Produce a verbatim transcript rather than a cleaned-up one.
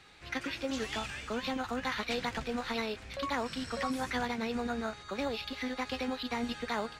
比較してみると、後者の方が派生がとても早い。月が大きいことには変わらないものの、これを意識するだけでも被弾率が大き